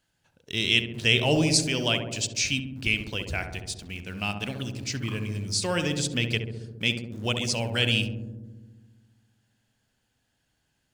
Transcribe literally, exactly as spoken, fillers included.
It, it they always feel like just cheap gameplay tactics to me. They're not. They don't really contribute anything to the story. They just make it make what is already